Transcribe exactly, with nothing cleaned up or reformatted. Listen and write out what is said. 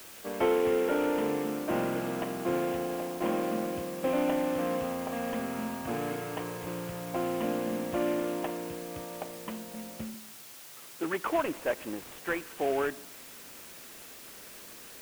The recording section is straightforward